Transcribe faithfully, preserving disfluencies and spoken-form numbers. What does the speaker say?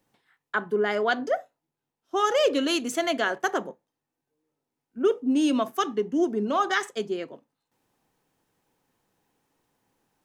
Abdoulaye Wade hoorejo leydi Sénégal tatabo lutniima fodde duuɓi nogas e jeegom